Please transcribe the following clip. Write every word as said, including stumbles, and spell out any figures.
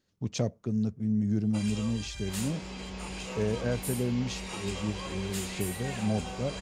bu çapkınlık, bilmem yürüme yürüme işlerini e, ertelenmiş e, bir e, şeyde modda